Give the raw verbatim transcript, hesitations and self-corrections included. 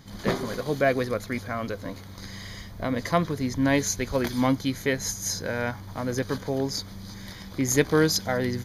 definitely. The whole bag weighs about three pounds, I think. Um, it comes with these nice, they call these monkey fists uh, on the zipper pulls. These zippers are these